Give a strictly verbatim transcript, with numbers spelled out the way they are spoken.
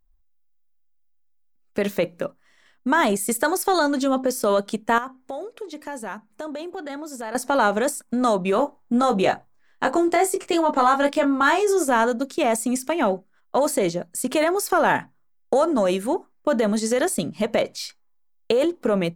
Perfeito. Mas, se estamos falando de uma pessoa que está a ponto de casar, também podemos usar as palavras novio, novia. Acontece que tem uma palavra que é mais usada do que essa em espanhol. Ou seja, se queremos falar o noivo, podemos dizer assim, repete. Él prometió